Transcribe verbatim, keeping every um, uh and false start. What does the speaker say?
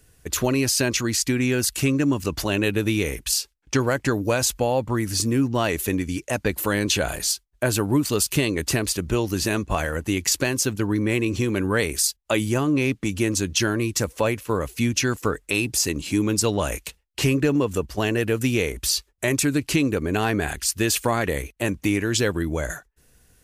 At twentieth Century Studios' Kingdom of the Planet of the Apes, director Wes Ball breathes new life into the epic franchise. As a ruthless king attempts to build his empire at the expense of the remaining human race, a young ape begins a journey to fight for a future for apes and humans alike. Kingdom of the Planet of the Apes. Enter the kingdom in IMAX this Friday and theaters everywhere.